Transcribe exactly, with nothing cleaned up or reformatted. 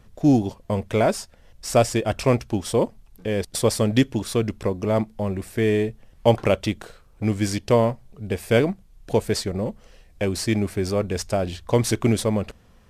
cours en classe, ça c'est à trente pour cent. Et soixante-dix pour cent du programme, on le fait en pratique. Nous visitons des fermes professionnelles et aussi nous faisons des stages, comme ce que nous sommes en train